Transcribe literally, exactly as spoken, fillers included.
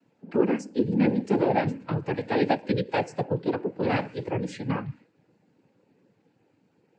Todas igualment generals al territori d'activitats de cultura popular i tradicional.